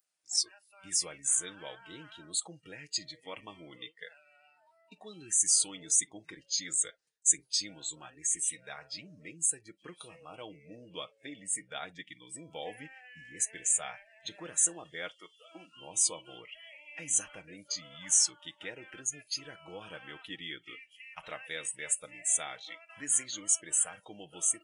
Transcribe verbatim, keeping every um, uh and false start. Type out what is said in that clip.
visualizando alguém que nos complete de forma única. E quando esse sonho se concretiza, sentimos uma necessidade imensa de proclamar ao mundo a felicidade que nos envolve e expressar, de coração aberto, o nosso amor. É exatamente isso que quero transmitir agora, meu querido. Através desta mensagem, desejo expressar como você